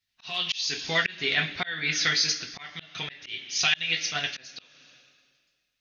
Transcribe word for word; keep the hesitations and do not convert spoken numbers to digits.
Hodge supported the Empire Resources Department Committee signing its manifesto.